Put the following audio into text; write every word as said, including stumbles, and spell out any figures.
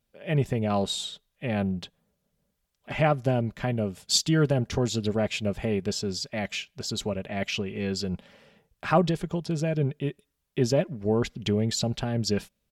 anything else, and have them kind of steer them towards the direction of, hey, this is act- this is what it actually is. And how difficult is that? And it, is that worth doing sometimes if